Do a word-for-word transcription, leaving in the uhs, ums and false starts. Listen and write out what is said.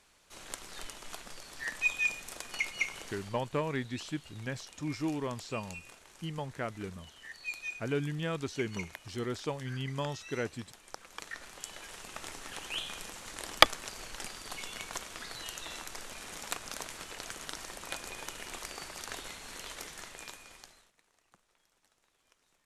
Que mentor et disciple naissent toujours ensemble, immanquablement. À la lumière de ces mots, je ressens une immense gratitude.